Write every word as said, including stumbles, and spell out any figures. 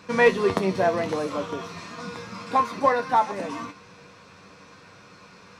The major league teams have regulators like this. Come support us, Copperhead.